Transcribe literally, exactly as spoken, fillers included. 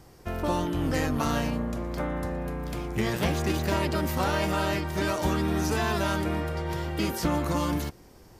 Ungemeint. Gerechtigkeit und Freiheit für unser Land, die Zukunft.